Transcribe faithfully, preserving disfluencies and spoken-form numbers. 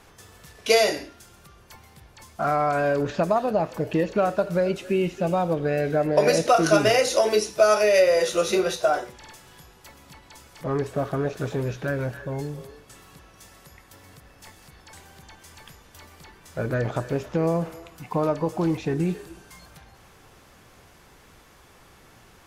כן. הוא סבבה דווקא, כי יש לו עתק ב-אייץ' פי סבבה וגם... או מספר חמש או מספר שלושים ושתיים. או מספר חמש, שלושים ושתיים, נכון. לא יודע, אני מחפש אותו, כל הגוקואים שלי.